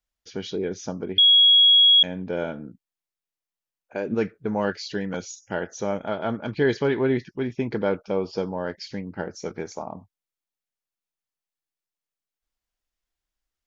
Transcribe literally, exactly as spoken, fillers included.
especially as somebody and um, uh, like the more extremist parts. So I, I'm I'm curious, what do you, what do you what do you think about those uh, more extreme parts of Islam?